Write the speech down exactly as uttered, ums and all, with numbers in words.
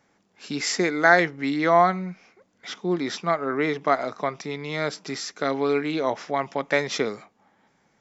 he said life beyond school is not a race but a continuous discovery of one potential